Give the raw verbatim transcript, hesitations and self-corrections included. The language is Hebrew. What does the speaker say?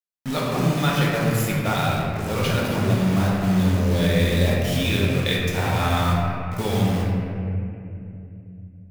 לא ממש הייתה מסיבה, זה לא שאנחנו למדנו להכיר את הגורם.